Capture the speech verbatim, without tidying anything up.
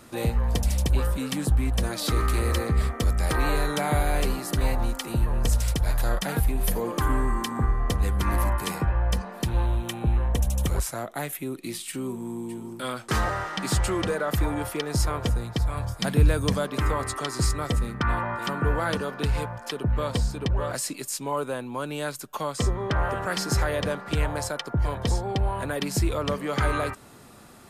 If you use beat, now shake it. But I realize many things, like how I feel for you. Let me leave it there. Mm, Cause how I feel is true. Uh, it's true that I feel you're feeling something. something. I did leg over the thoughts cause it's nothing. nothing. From the wide of the hip to the bus, to the bus. I see it's more than money as the cost. The price is higher than P M S at the pumps. And I did see all of your highlights.